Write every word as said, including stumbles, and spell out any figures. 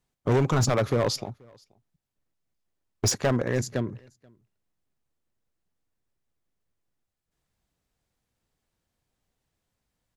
ودي ممكن اساعدك فيها اصلا. بس كمل، عايز كمل.